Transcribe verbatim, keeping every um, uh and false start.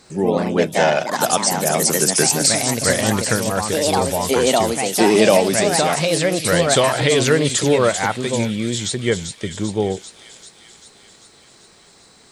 ruling with the, the ups and downs of this business. Right, and the current market is bonkers. It always is. It always is. So, hey, is there any tool right. so, hey, is there any tool or app that you use? You said you have the Google